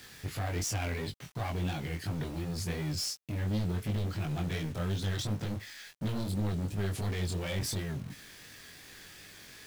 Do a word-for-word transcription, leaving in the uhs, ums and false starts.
Friday, Saturday is probably not going to come to Wednesday's interview, but if you're doing kind of Monday and Thursday or something, no one's more than three or four days away, so you're